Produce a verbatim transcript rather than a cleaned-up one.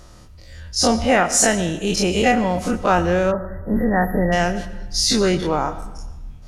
Son père, Sonny, était également footballeur international suédois.